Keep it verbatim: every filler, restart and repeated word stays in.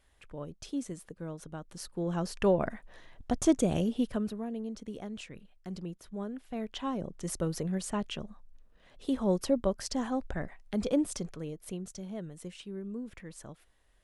Boy teases the girls about the schoolhouse door, but today he comes running into the entry and meets one fair child disposing her satchel. He holds her books to help her, and instantly it seems to him as if she removed herself